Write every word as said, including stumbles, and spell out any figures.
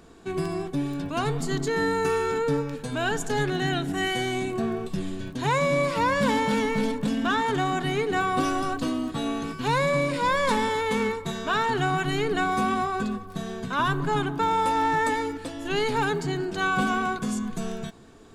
Want to do most a little thing. Hey, hey, my lordy lord. Hey, hey, my lordy lord. I'm gonna buy three hunting dogs.